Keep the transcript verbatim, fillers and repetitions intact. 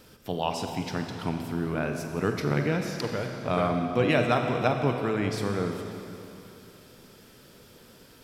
philosophy trying to come through as literature, I guess. Okay. okay. Um, but yeah, that that book really sort of